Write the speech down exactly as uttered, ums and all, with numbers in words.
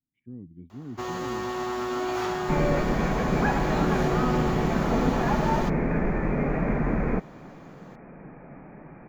Strode because really